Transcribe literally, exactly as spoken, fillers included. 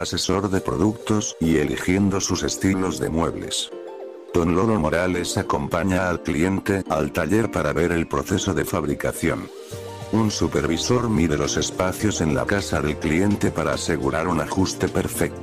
asesor de productos y eligiendo sus estilos de muebles. Don Lolo Morales acompaña al cliente al taller para ver el proceso de fabricación. Un supervisor mide los espacios en la casa del cliente para asegurar un ajuste perfecto.